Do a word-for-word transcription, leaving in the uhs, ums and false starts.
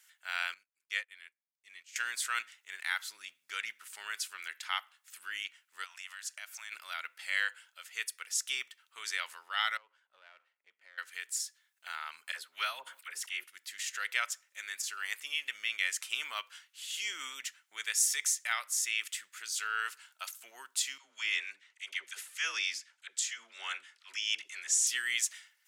um, get an, an insurance run and an absolutely gutty performance from their top three relievers. Eflin allowed a pair of hits but escaped. Jose Alvarado allowed a pair of hits Um, as well, but escaped with two strikeouts. And then Seranthony Dominguez came up huge with a six-out save to preserve a four two win and give the Phillies a two one lead in the series.